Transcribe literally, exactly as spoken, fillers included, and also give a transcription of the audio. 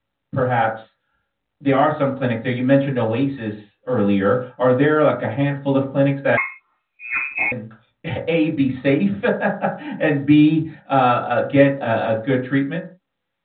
perhaps there are some clinics there. You mentioned Oasis earlier. Are there like a handful of clinics that A, be safe, and B, uh, uh, get a, a good treatment?